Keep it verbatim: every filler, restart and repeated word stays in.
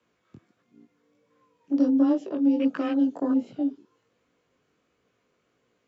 добавь американо кофе